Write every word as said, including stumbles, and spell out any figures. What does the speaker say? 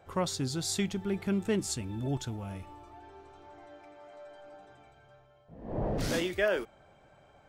crosses a suitably convincing waterway. There you go.